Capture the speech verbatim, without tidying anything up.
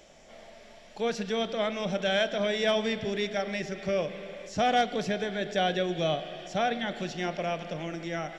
कुछ जो तुहानू हदायत हुई है वह भी पूरी करनी सिखो, सारा कुछ ये आ जाऊगा, सारियां खुशियां प्राप्त होणगियां।